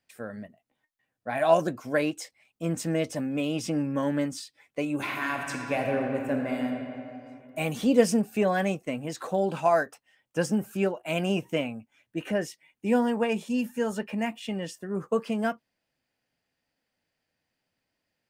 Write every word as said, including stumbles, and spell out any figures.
for a minute, right? All the great, intimate, amazing moments that you have together with a man, and he doesn't feel anything. His cold heart doesn't feel anything, because the only way he feels a connection is through hooking up